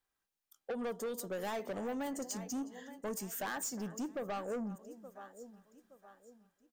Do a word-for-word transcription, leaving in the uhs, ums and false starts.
om dat doel te bereiken. En op het moment dat je die motivatie, die diepe waarom